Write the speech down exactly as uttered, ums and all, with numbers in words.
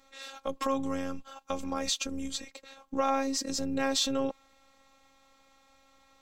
a program of Maestro Music. Rise is a national